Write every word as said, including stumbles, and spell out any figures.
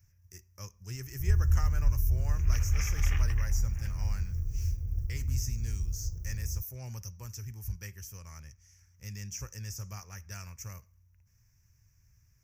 it, oh, if, if you ever comment on a forum, like let's say somebody writes something on A B C News, and it's a forum with a bunch of people from Bakersfield on it, and then tr- and it's about like Donald Trump.